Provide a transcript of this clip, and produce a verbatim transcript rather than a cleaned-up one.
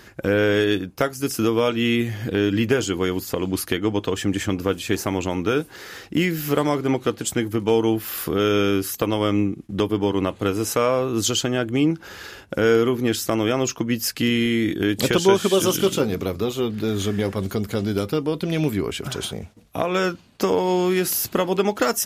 Tak zdecydowali liderzy województwa lubuskiego, bo to osiemdziesiąt dwa dzisiaj samorządy i w ramach demokratycznych wyborów stanąłem do wyboru na prezesa Zrzeszenia Gmin. Również stanął Janusz Kubicki. Cieszę to było się, chyba zaskoczenie, prawda, że, że miał pan kontrkandydata, bo o tym nie mówiło się wcześniej. Ale to jest prawo demokracji.